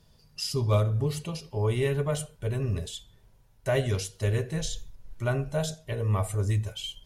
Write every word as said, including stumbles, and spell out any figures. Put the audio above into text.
Subarbustos o hierbas perennes; tallos teretes; plantas hermafroditas.